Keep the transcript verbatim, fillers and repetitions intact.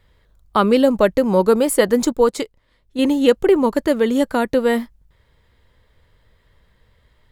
அமிலம் பட்டு முகமே சிதைஞ்சு போச்சு. இனி எப்படி முகத்த வெளிய காட்டுவேன்?